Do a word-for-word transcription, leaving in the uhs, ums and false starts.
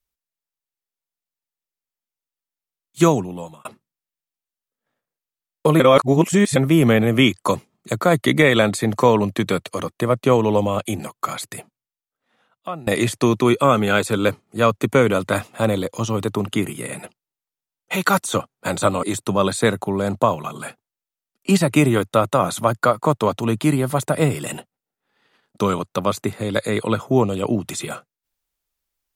Joululoma. Oli syyskuun viimeinen viikko, ja kaikki Gaylandsin koulun tytöt odottivat joululomaa innokkaasti. Anne istuutui aamiaiselle ja otti pöydältä hänelle osoitetun kirjeen. Hei katso, hän sanoi istuvalle serkulleen Paulalle. Isä kirjoittaa taas, vaikka kotoa tuli kirje vasta eilen. Toivottavasti heillä ei ole huonoja uutisia.